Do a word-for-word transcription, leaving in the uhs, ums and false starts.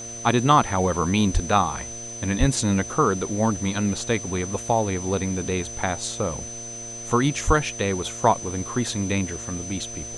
I did not, however, mean to die, and an incident occurred that warned me unmistakably of the folly of letting the days pass so. For each fresh day was fraught with increasing danger from the Beast People.